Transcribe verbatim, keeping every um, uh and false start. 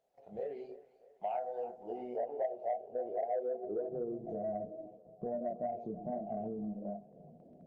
committee, Myron, Lee, everybody's on the committee, Elliot, whoever, uh, going up actually front, I mean, uh,